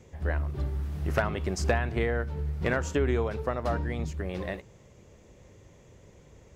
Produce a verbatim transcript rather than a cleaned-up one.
ground. Your family can stand here in our studio in front of our green screen and